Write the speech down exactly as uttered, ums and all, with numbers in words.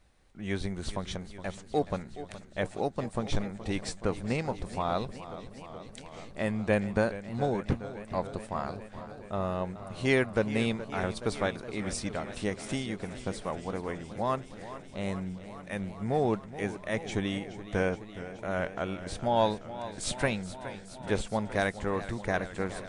using this function fopen. Fopen function takes the name of the file and then the mode of the file. Um, here the name I have specified is A B C dot T X T. You can specify whatever you want, and and mode is actually the uh, a small string, just one character or two characters